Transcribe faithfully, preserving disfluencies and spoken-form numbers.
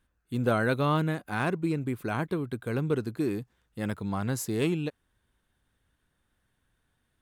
இந்த அழகான ஏர்பிஎன்பி ஃபிளாட்ட விட்டு கிளம்புறதுக்கு எனக்கு மனசே இல்ல.